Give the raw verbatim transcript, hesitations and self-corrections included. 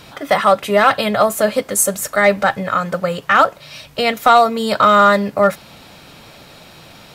if it helped you out, and also hit the subscribe button on the way out, and follow me on or